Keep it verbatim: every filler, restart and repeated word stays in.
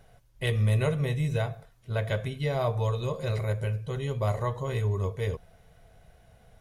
En menor medida, la capilla abordó el repertorio barroco europeo.